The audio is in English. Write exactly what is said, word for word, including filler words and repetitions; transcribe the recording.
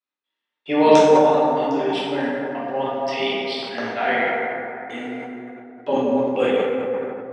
He was born in Richmond upon Thames and died in Bunbury.